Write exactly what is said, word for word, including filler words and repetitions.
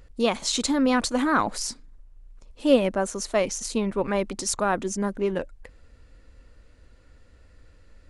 Yes, she turned me out of the house. Here Basil's face assumed what may be described as an ugly look.